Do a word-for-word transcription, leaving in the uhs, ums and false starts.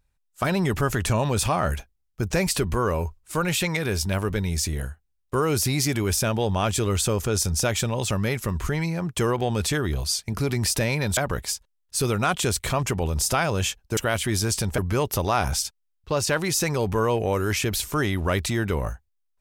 Finding your perfect home was hard, but thanks to Burrow, furnishing it has never been easier. Burrow's easy-to-assemble modular sofas and sectionals are made from premium, durable materials, including stain and fabrics. So they're not just comfortable and stylish, they're scratch-resistant, they're built to last. Plus, every single Burrow order ships free right to your door.